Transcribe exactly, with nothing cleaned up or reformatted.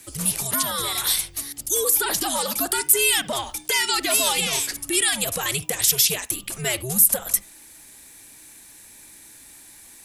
Mikor csak bele? Úsztasd a halakat a célba! Te vagy a bajnok! Piranha Pánik társas játék. Megúsztad?